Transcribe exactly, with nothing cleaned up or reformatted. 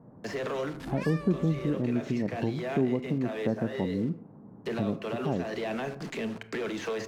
ese rol. Considero que la Fiscalía, en cabeza de, de la doctora Luz Adriana, que priorizó este